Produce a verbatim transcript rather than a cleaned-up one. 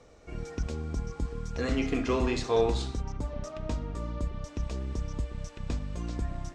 And then you can drill these holes.